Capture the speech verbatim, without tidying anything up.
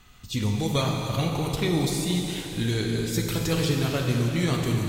Tshilombo va rencontrer aussi le secrétaire général de l'ONU, Antonio